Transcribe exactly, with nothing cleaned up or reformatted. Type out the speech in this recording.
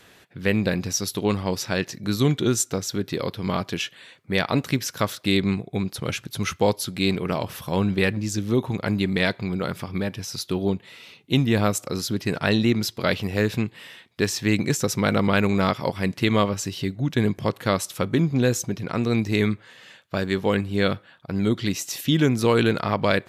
Wenn dein Testosteronhaushalt gesund ist, das wird dir automatisch mehr Antriebskraft geben, um zum Beispiel zum Sport zu gehen, oder auch Frauen werden diese Wirkung an dir merken, wenn du einfach mehr Testosteron in dir hast. Also es wird dir in allen Lebensbereichen helfen. Deswegen ist das meiner Meinung nach auch ein Thema, was sich hier gut in dem Podcast verbinden lässt mit den anderen Themen, weil wir wollen hier an möglichst vielen Säulen arbeiten,